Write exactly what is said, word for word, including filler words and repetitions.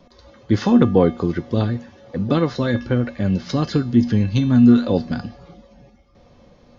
Before the boy could reply, a butterfly appeared and fluttered between him and the old man.